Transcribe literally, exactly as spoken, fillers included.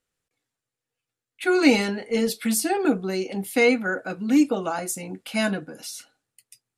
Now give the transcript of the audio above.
Julian is presumably in favor of legalizing cannabis.